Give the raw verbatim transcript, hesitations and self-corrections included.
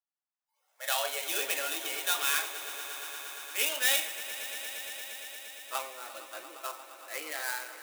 Mày đòi về dưới mày đưa ly dị tao mà. Biến đi. Con bình tĩnh con để